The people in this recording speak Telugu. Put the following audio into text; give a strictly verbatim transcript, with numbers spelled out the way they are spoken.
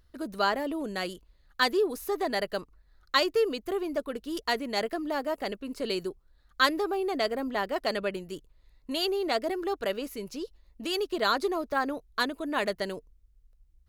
నాలుగు ద్వారాలూ ఉన్నాయి, అది ఉస్సద నరకం, అయితే మిత్రవిందకుడికి అది నరకంలాగా కనిపించలేదు, అందమైన నగరంలాగా కనబడింది, నేనీ నగరంలో ప్రవేశించి, దీనికి రాజునవుతాను, అనుకున్నాడతను.